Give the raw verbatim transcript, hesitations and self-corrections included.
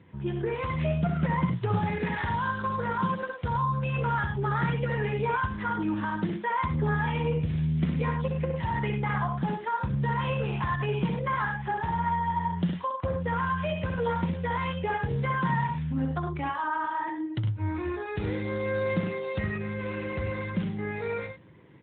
เพียงเรียนที่สำเร็จโดยเรือของเราทั้งสองมีมากมายด้วยระยะทางอยู่ห่างแสนไกลอยากคิดถึงเธอได้แต่ออกเธอทั้งใจไม่อาจได้เห็นหน้าเธอพบผู้ชายให้กำลังใจกันได้เมื่อต้องการ